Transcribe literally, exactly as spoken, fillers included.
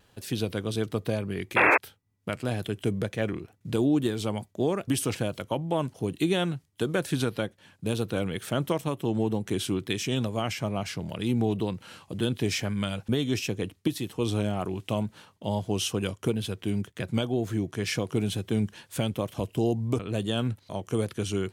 Fizetek azért a termékért, mert lehet, hogy többe kerül. De úgy érzem akkor, biztos lehetek abban, hogy igen, többet fizetek, de ez a termék fenntartható módon készült, és én a vásárlásommal, így módon, a döntésemmel mégiscsak egy picit hozzájárultam ahhoz, hogy a környezetünket megóvjuk, és a környezetünk fenntarthatóbb legyen a következő